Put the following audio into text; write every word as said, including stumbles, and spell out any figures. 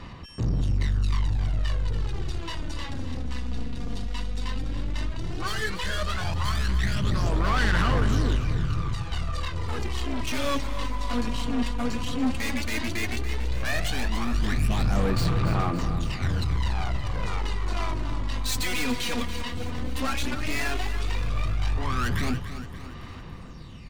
Ryan Kavanaugh, Ryan Kavanaugh, Ryan, how are you? I was a huge joke. I was a huge, I was a huge baby, baby, baby, baby. I actually at one point thought I was, um, studio killer. Flash in the pan. Ordering come.